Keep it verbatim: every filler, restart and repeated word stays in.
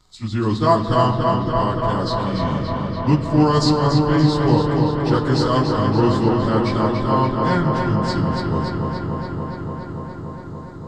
two zeros dot com podcast keys. Look for us on Facebook. Check us out on roseville patch dot com and Twin Cities.